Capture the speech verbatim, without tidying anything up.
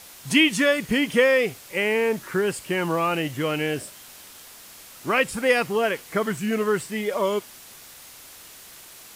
D J P K and Chris Camerani join us. Writes for The Athletic, covers the University of